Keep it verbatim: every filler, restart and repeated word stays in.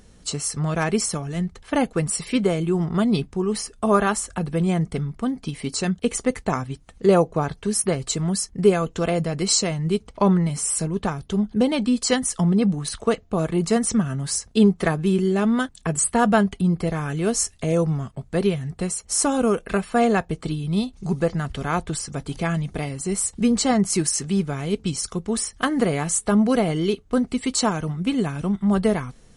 Ces morari solent, frequens fidelium manipulus horas advenientem pontificem expectavit. Leo quartus decimus de autoreda descendit, omnes salutatum, benedicens omnibusque porrigens manus. Intra villam ad stabant inter alios, eum operientes, soror Raffaella Petrini, gubernatoratus Vaticani preses, Vincentius viva episcopus, Andreas Tamburelli pontificarum villarum moderatum.